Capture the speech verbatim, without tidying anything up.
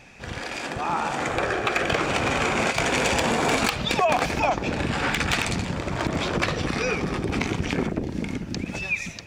Ah. Oh, fuck! Dude. Yes.